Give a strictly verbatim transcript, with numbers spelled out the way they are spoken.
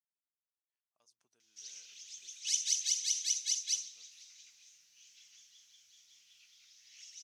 اظبط ال الكتف الشولدر.